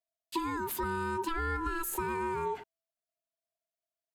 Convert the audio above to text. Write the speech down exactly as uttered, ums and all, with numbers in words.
You've learned your lesson.